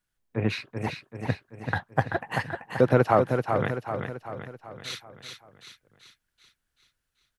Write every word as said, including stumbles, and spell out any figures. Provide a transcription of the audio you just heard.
ايش ايش ايش ايش ده تالت حرف، تالت حرف، تالت حرف، تالت حرف، تالت حرف، تالت حرف.